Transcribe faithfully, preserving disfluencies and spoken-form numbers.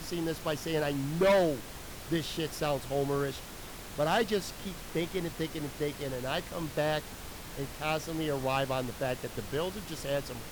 prefacing this by saying I know this shit sounds homerish, but I just keep thinking and thinking and thinking, and I come back and constantly arrive on the fact that the Bills have just had some